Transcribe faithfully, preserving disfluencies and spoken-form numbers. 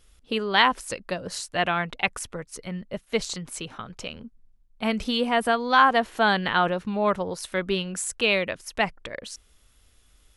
He laughs at ghosts that aren't experts in efficiency hunting. And he has a lot of fun out of mortals for being scared of specters.